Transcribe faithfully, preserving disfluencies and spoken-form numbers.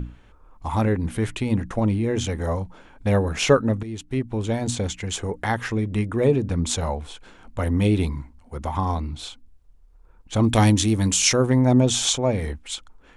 one hundred fifteen or twenty years ago, there were certain of these people's ancestors who actually degraded themselves by mating with the Hans, sometimes even serving them as slaves,